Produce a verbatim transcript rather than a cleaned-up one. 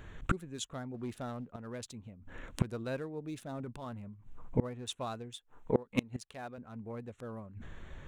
Proof of this crime will be found on arresting him, for the letter will be found upon him, or at his father's, or in his cabin on board the Pharaon.